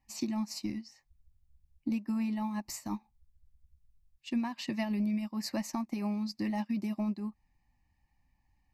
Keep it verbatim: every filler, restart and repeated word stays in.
silencieuse, les goélands absents. Je marche vers le numéro soixante et onze de la rue des Rondeaux.